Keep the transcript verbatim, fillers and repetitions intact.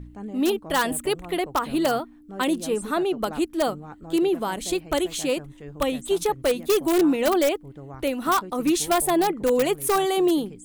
मी ट्रान्स्क्रिप्टकडे पाहिलं आणि जेव्हा मी बघितलं की मी वार्षिक परीक्षेत पैकीच्या पैकी गुण मिळवलेत तेव्हा अविश्वासानं डोळेच चोळले मी.